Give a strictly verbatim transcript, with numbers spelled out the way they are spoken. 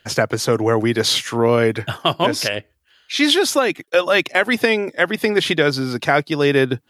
last episode where we destroyed. Oh, okay. This. She's just like like everything. Everything that she does is a calculated